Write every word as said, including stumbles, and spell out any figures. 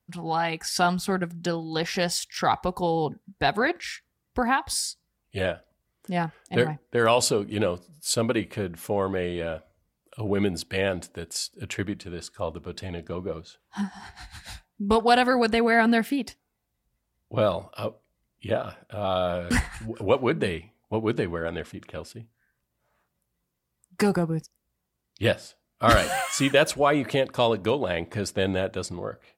like some sort of delicious tropical beverage, perhaps. Yeah. Yeah. Anyway. They're, they're also, you know, somebody could form a uh, a women's band that's a tribute to this called the Botana Go-Go's. But whatever would they wear on their feet? Well, uh, yeah. Uh, w- what would they? What would they wear on their feet, Kelsey? Go-go boots. Yes. All right. See, that's why you can't call it Golang, because then that doesn't work.